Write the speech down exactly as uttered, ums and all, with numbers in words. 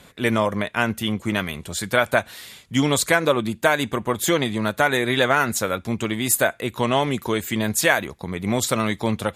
le norme anti-inquinamento. Si tratta di uno scandalo di tali proporzioni, di una tale rilevanza dal punto di vista economico e finanziario, come dimostrano i contraccolpi